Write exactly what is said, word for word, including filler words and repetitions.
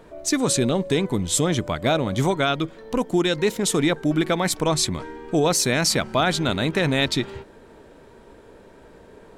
Se você não tem condições de pagar um advogado, procure a Defensoria Pública mais próxima ou acesse a página na internet